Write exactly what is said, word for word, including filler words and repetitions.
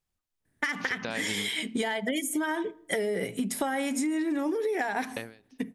Feda edelim. Ya resmen e, itfaiyecilerin olur ya. Evet.